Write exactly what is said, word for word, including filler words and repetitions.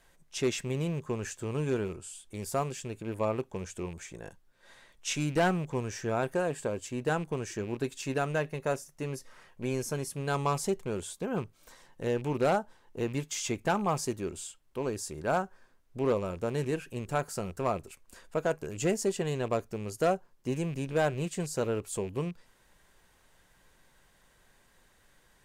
Çeşmenin konuştuğunu görüyoruz. İnsan dışındaki bir varlık konuşturulmuş yine. Çiğdem konuşuyor arkadaşlar. Çiğdem konuşuyor. Buradaki çiğdem derken kastettiğimiz bir insan isminden bahsetmiyoruz, değil mi? Ee, burada e, bir çiçekten bahsediyoruz. Dolayısıyla buralarda nedir? İntihak sanatı vardır. Fakat C seçeneğine baktığımızda dilim dilber niçin sararıp soldun?